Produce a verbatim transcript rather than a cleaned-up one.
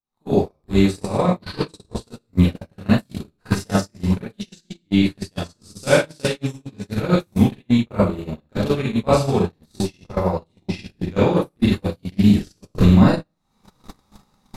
то по ее словам Шольца просто нет альтернативы. Христианско-демократический и христианско-социальный союзы запирают внутренние проблемы, которые не позволят в случае провала текущих переговоров перехватить лидерство. Понимаете?